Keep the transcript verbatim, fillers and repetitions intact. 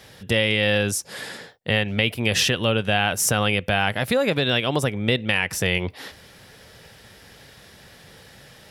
day is and making a shitload of that, selling it back. I feel like I've been like almost like min-maxing